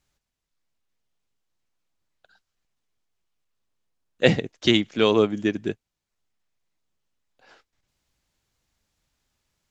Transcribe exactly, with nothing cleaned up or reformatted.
Evet, keyifli olabilirdi.